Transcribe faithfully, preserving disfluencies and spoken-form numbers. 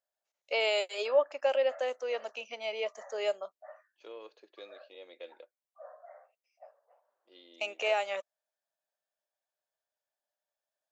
Eh, ¿Y vos qué carrera estás estudiando? ¿Qué ingeniería estás estudiando? Yo estoy estudiando ingeniería mecánica. Y... ¿En qué año?